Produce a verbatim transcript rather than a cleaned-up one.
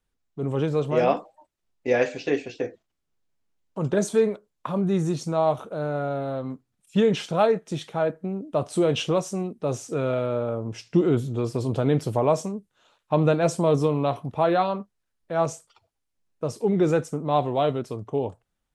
Wenn du verstehst, was ich meine? Ja, ja, ich verstehe, ich verstehe. Und deswegen haben die sich nach ähm, vielen Streitigkeiten dazu entschlossen, das, äh, das, das Unternehmen zu verlassen. Haben dann erstmal so nach ein paar Jahren erst das umgesetzt mit Marvel Rivals und Co.